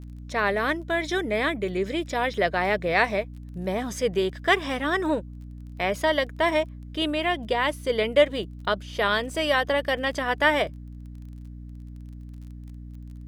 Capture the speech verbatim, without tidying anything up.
चालान पर जो नया डिलीवरी चार्ज लगाया गया है, मैं उसे देखकर हैरान हूँ। ऐसा लगता है कि मेरा गैस सिलेंडर भी अब शान से यात्रा करना चाहता है!